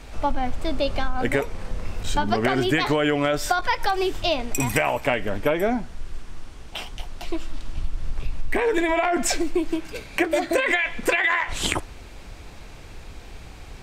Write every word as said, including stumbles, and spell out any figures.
Papa heeft de dikke handen. Ik heb... Papa maar weer eens dik hoor jongens. Papa kan niet in. Echt. Wel, kijk er, kijk er. Kijk er niet meer uit. Ik heb het trekken, trekken.